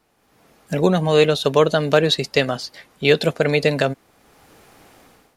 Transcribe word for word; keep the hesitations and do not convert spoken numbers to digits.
Algunos modelos soportan varios sistemas, y otros permiten cambiar.